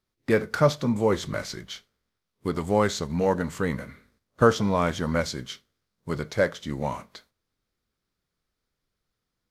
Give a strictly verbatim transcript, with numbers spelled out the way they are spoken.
Get a custom voice message with the voice of Morgan Freeman. Personalize your message with the text you want.